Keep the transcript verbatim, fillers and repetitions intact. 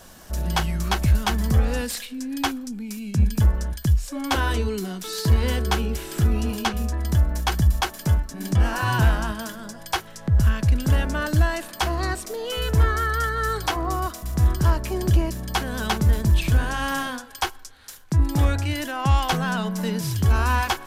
You would come rescue me. Somehow your love set me free. And I, I can let my life pass me by. Or I can get down and try. Work it all out this life.